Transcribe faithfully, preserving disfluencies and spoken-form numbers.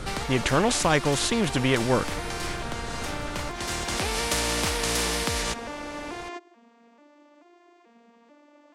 The eternal cycle seems to be at work.